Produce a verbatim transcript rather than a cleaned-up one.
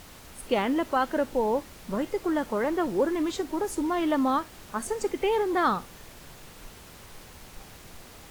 ஸ்கேன்ல பாக்குறப்போ வயித்துக்குள்ள குழந்தை ஒரு நிமிஷம் கூட சும்மா இல்லம்மா, அசைஞ்சுக்கிட்டே இருந்தான்.